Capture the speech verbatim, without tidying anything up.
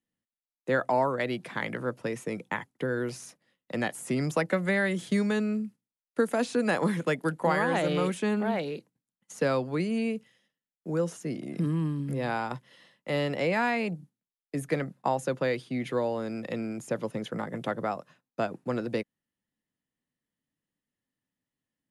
they're already kind of replacing actors, and that seems like a very human profession that like requires right, emotion. Right. So we will see. Mm. Yeah. And A I is going to also play a huge role in, in several things we're not going to talk about. But one of the big